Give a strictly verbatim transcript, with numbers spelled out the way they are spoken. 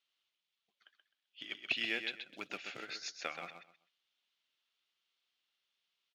He appeared with the first star.